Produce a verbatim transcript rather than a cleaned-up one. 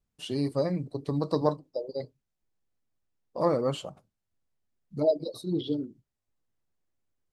مش ايه فاهم، كنت مبطل برضه التمرين. اه يا باشا. ده ده اصول الجيم.